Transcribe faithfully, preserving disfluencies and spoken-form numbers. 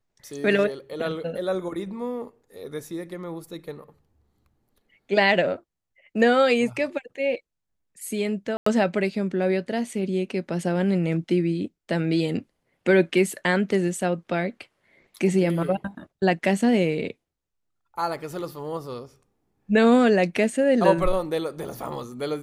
Sí, Me lo voy el, el a al- el algoritmo eh, decide qué me gusta y qué no. Claro. No, y es que Ah, aparte siento, o sea, por ejemplo, había otra serie que pasaban en M T V también, pero que es antes de South Park, que se ok. llamaba La Casa de... Ah, la casa de los famosos. No, La Casa de Oh, los... perdón, de, lo- de los famosos, de los